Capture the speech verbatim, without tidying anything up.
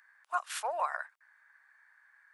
What for?